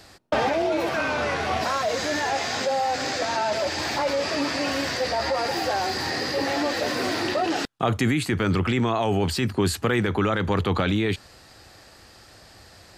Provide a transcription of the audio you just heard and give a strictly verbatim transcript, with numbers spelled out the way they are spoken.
Ah, es una acción, claro. Hay un increase de la fuerza. Tenemos que... Bueno. Activiștii pentru climă au vopsit cu spray de culoare portocalie